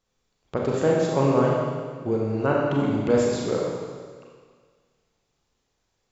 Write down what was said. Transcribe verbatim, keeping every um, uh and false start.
But the fans online were none too impressed as well.